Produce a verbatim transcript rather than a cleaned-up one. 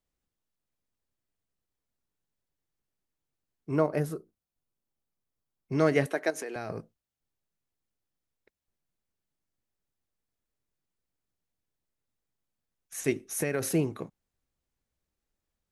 No, eso, no, ya está cancelado. Sí, cero cinco.